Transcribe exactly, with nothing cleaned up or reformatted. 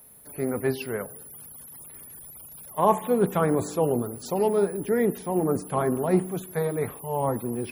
king of Israel. After the time of Solomon, Solomon, during Solomon's time, life was fairly hard in Israel.